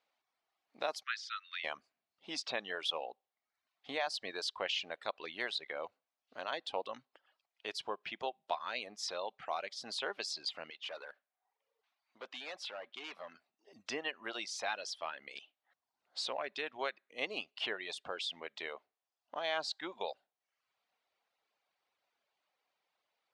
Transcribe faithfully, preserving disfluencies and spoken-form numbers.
That's my son, Liam. He's ten years old. He asked me this question a couple of years ago, and I told him it's where people buy and sell products and services from each other. But the answer I gave him didn't really satisfy me. So I did what any curious person would do. I asked Google.